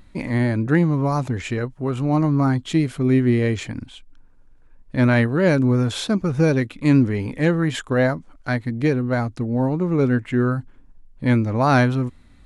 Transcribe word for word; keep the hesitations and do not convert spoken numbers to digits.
and dream of authorship was one of my chief alleviations, and I read with a sympathetic envy every scrap I could get about the world of literature and the lives of